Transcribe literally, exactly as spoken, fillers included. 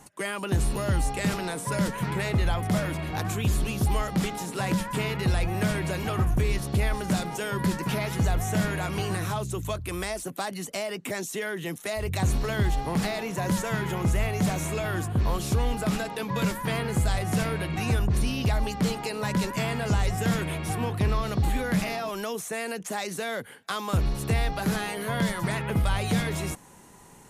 Scramble and swerve, scamming I serve, planned it out first. I treat sweet, smart bitches like candy, like nerds. I know the feds, cameras I observe, cause the cash is absurd. I mean the house so fucking massive, I just added concierge. Emphatic, I splurge. On Addies, I surge. On Xannies, I slurs. On shrooms, I'm nothing but a fantasizer. The D M T got me thinking like an analyzer. Smoking on a pure L, no sanitizer. I'ma stand behind her and rapid fire. She's